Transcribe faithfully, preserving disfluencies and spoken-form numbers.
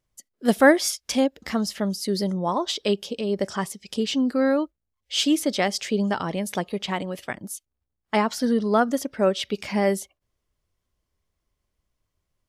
The first tip comes from Susan Walsh, aka the Classification Guru. She suggests treating the audience like you're chatting with friends. I absolutely love this approach because